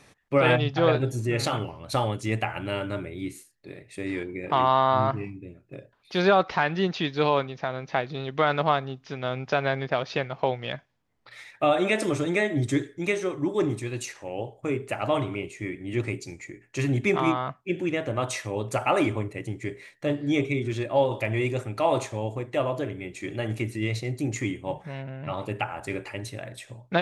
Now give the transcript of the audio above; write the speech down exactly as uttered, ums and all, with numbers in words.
不然所以你就大家都直接上嗯网，上网直接打那那没意思。对，所以有一个有个空啊，间这样。对，就是要弹进去之后你才能踩进去，不然的话你只能站在那条线的后面。呃，应该这么说，应该你觉应该说，如果你觉得球会砸到里面去，你就可以进去，就是你并不一啊并不一定要等到球砸了以后你才进去，但你也可以就是哦，感觉一个很高的球会掉到这里面去，那你可以直接先进去以后，然嗯，后再打这个弹起来的球。那